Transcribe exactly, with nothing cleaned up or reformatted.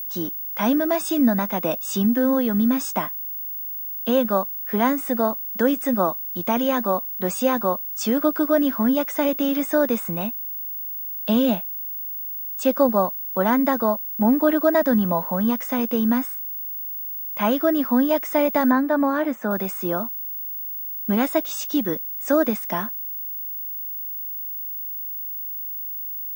時、タイムマシンの中で新聞を読みました。英語、フランス語、ドイツ語、イタリア語、ロシア語、中国語に翻訳されているそうですね。ええ。チェコ語、オランダ語、モンゴル語などにも翻訳されています。タイ語に翻訳された漫画もあるそうですよ。紫式部、そうですか？